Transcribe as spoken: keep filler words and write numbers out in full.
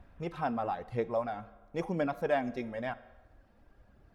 นี่ผ่านมาหลายเทคแล้วนะนี่คุณเป็นนักแสดงจริงไหมเนี่ย